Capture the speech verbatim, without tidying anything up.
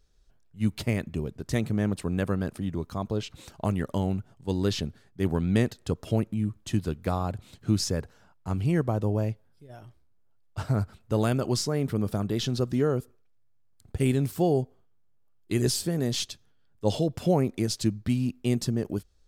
You can't do it. The Ten Commandments were never meant for you to accomplish on your own volition. They were meant to point you to the God who said, I'm here, by the way. Yeah. The Lamb that was slain from the foundations of the earth, paid in full. It is finished. The whole point is to be intimate with